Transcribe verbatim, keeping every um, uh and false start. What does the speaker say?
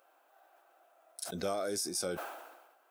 Daeis ist halt